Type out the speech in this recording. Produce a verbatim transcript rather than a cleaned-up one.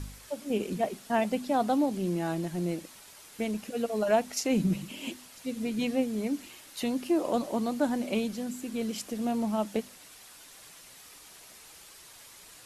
Tabii ya içerideki adam olayım yani hani beni köle olarak şey mi bir bir gireyim. Çünkü on- ona da hani agency geliştirme muhabbet